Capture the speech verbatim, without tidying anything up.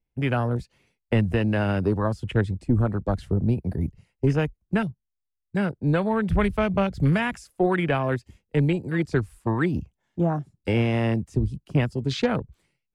twenty dollars. And then uh, they were also charging two hundred bucks for a meet and greet. He's like, no, no, no more than twenty-five bucks, max forty dollars, and meet and greets are free. Yeah. And so he canceled the show.